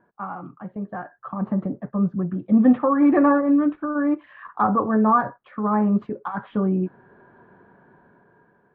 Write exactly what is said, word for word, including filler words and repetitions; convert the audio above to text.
Um, I think that content in I P U Ms would be inventoried in our inventory, uh, but we're not trying to actually